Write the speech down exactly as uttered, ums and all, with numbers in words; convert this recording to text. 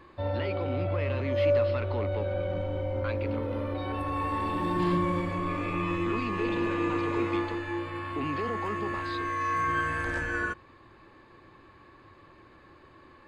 Lei comunque era riuscita a far colpo, anche troppo. Lui invece era rimasto colpito, un vero colpo basso.